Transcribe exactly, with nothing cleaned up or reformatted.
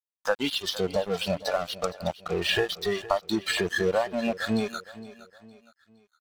Количество дорожно-транспортных происшествий, погибших и раненых в них